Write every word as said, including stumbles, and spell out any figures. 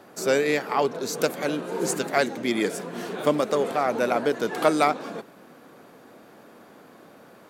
عاود استفحل استفحال كبير ياسر، فما تو قاعدة العباد تتقلع